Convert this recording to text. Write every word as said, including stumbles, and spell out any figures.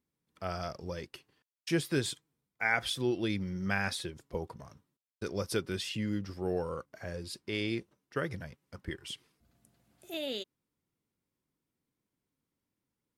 uh, like just this absolutely massive Pokemon that lets out this huge roar as a Dragonite appears. Hey.